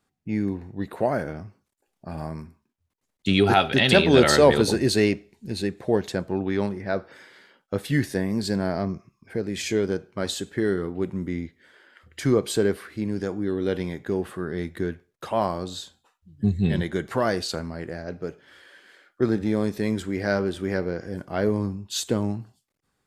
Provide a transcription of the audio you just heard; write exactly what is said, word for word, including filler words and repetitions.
you require. Um, Do you have the, the any? The temple that itself is is a is a poor temple. We only have a few things, and I'm fairly sure that my superior wouldn't be too upset if he knew that we were letting it go for a good cause mm-hmm. and a good price, I might add. But really, the only things we have is we have a, an iron stone